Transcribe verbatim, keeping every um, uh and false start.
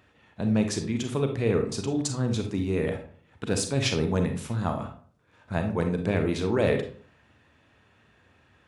and makes a beautiful appearance at all times of the year, but especially when in flower, and when the berries are red.